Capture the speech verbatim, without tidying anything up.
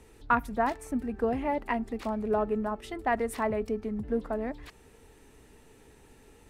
After that, simply go ahead and click on the login option that is highlighted in blue color.